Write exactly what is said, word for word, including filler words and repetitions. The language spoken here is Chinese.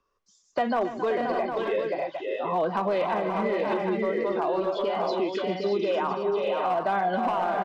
三到五个人的感觉，然后他会按日就是说多少欧一天去出租这样。呃，当然的话，